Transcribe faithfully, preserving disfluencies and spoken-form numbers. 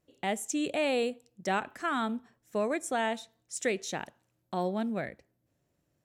sta.com forward slash straight shot, all one word.